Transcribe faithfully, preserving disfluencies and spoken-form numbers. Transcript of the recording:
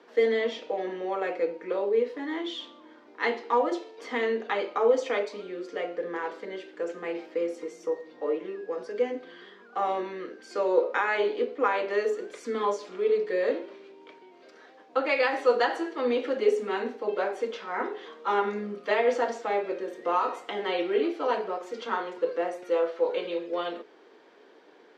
finish or more like a glowy finish. I always tend, I always try to use like the matte finish because my face is so oily once again. Um, so I apply this, it smells really good. Okay guys, so that's it for me for this month for BoxyCharm. I'm very satisfied with this box and I really feel like BoxyCharm is the best deal for anyone